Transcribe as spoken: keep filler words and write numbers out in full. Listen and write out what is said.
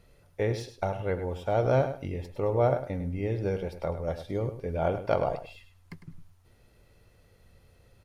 És arrebossada i es troba en vies de restauració de dalt a baix.